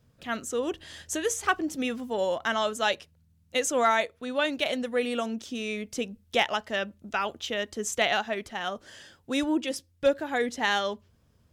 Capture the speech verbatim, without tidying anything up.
cancelled. So this happened to me before, and I was like, it's all right. We won't get in the really long queue to get like a voucher to stay at a hotel. We will just book a hotel